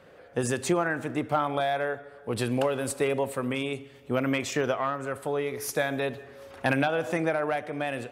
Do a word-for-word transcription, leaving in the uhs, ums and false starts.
This is a two hundred fifty pound ladder, which is more than stable for me. You want to make sure the arms are fully extended. And another thing that I recommend is